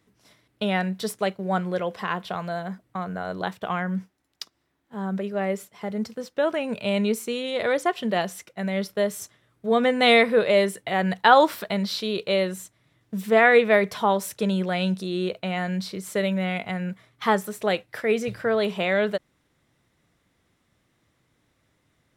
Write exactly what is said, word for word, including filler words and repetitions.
and just like one little patch on the on the left arm. Um, but you guys head into this building and you see a reception desk, and there's this woman there who is an elf, and she is very, very tall, skinny, lanky, and she's sitting there and has this like crazy curly hair that